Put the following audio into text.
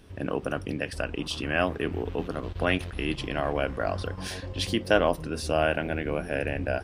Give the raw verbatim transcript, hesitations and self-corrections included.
and open up index dot H T M L, it will open up a blank page in our web browser. Just keep that off to the side. I'm going to go ahead and uh,